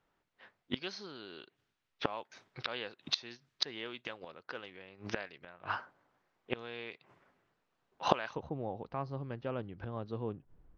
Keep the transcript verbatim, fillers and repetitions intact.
一个是主要主要也其实这也有一点我的个人原因在里面了，因为后来后后面我当时后面交了女朋友之后，